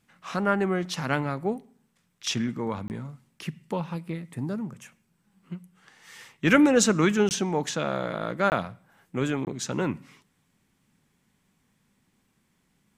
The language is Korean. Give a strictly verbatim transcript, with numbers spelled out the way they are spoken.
하나님을 자랑하고 즐거워하며 기뻐하게 된다는 거죠. 이런 면에서 로이 존스 목사가 로이 존스 목사는